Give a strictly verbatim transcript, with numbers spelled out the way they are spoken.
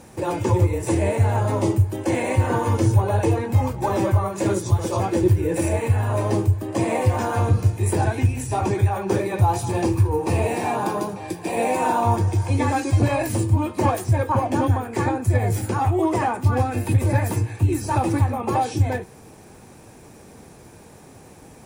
I'm joyous, hell, hell. While I get mood, while around just my shot in the place, hell, hell. This is the East African reggae bashment crew, hell, hell. In the place, good boy, step up, no man contest. I hold that one fittest, East African bashment.